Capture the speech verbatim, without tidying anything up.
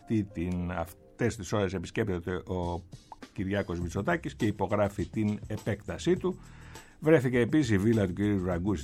αυτή την, αυτές τις ώρες επισκέπτεται ο Κυριάκος Μητσοτάκης και υπογράφει την επέκτασή του. Βρέθηκε επίσης η βίλα του κ. Ραγκούση